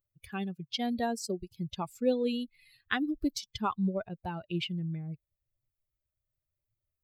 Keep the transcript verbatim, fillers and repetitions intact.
kind of agenda so we can talk freely. I'm hoping to talk more about Asian American